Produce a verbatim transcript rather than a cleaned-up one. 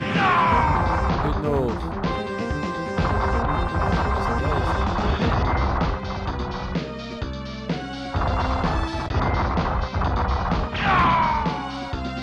Who knows?